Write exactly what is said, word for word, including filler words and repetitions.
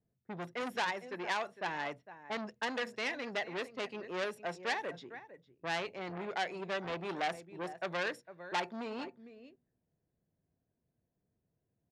people's insides to the outsides, and understanding that risk-taking is a strategy, right? And you are either maybe less risk-averse, like me,